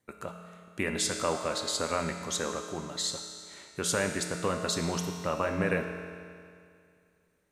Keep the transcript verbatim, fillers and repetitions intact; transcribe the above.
pienessä kaukaisessa rannikkoseurakunnassa, jossa entistä tointasi muistuttaa vain meren